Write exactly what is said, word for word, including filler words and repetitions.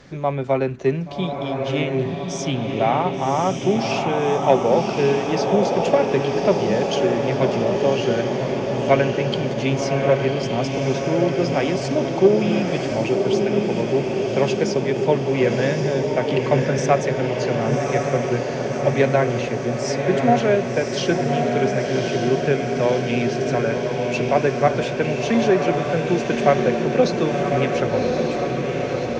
Mamy walentynki i dzień singla, a tuż, y, obok, y, jest tłusty czwartek i kto wie, czy nie chodzi o to, że w walentynki i w dzień singla wielu z nas po prostu doznaje smutku i być może też z tego powodu troszkę sobie folgujemy, y, w takich kompensacjach emocjonalnych, jak choćby obiadanie się. Więc być może te trzy dni, które znajdują się w lutym, to nie jest wcale przypadek. Warto się temu przyjrzeć, żeby w ten tłusty czwartek po prostu nie przechodzić.